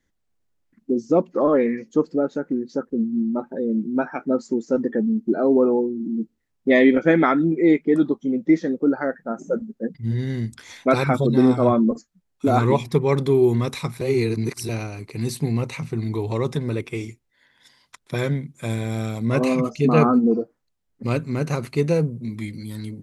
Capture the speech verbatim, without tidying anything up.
بالظبط اه، يعني شفت بقى شكل شكل الملح- يعني المتحف نفسه، والسد كان في الاول و... يعني بيبقى فاهم عاملين ايه كده، دوكيومنتيشن لكل حاجه كانت على السد، فاهم. امم تعرف، متحف والدنيا انا طبعا بس. لا انا احلى. رحت برضو متحف في النكسة، كان اسمه متحف المجوهرات الملكية. فاهم؟ آه اه متحف اسمع كده. عنه ده. مت- متحف كده بي- يعني